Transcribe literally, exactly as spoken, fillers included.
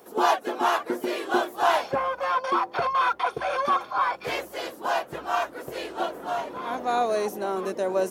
What democracy looks like. Show them what democracy looks like. This is what democracy looks like. I've always known that there was